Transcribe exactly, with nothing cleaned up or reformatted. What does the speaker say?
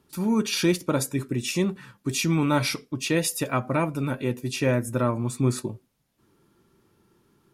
Существует шесть простых причин, почему наше участие оправдано и отвечает здравому смыслу.